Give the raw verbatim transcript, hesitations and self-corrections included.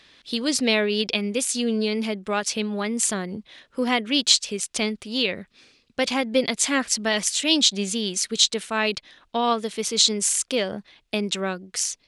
He was married, and this union had brought him one son, who had reached his tenth year, but had been attacked by a strange disease which defied all the physician's skill and drugs.